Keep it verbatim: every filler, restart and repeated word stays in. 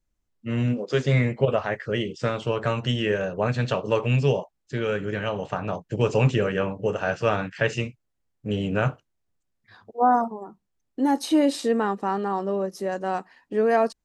嗯，我最近过得还可以，虽然说刚毕业，完全找不到工作，这个有点让我烦恼。不过总体而言，我过得还算开心。你呢？哇，那确实蛮烦恼的，我觉得。